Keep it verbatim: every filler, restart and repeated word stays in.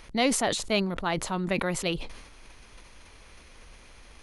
"No such thing," replied Tom vigorously.